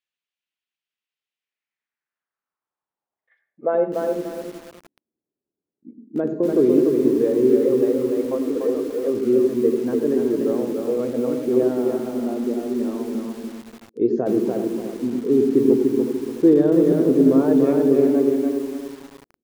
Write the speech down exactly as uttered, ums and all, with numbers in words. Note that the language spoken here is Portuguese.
Mas, mas, mas quanto isso, eu, eu lembro, quando eu, eu vi o bilhete na televisão, eu ainda não tinha andado de avião, não. E sabe, sabe, e tipo, tipo, foi antes, tudo mais, né?